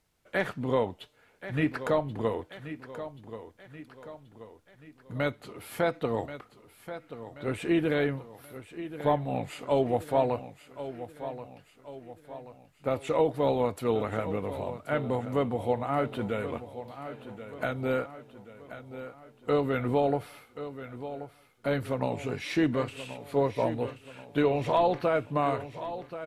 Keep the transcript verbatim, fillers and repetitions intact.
Echt brood. Echt niet brood. Kambrood. Niet kambrood. Niet kambrood. Met vet erop. Met vet erop. Dus iedereen, dus iedereen kwam ons overvallen. Ons overvallen. Ons overvallen. Dat ze ook wel wat wilden dat hebben ervan. En be we begonnen uit te delen. En de, en de Erwin Wolf, Erwin Wolf, een van onze Schubers, voorstanders, die ons altijd maar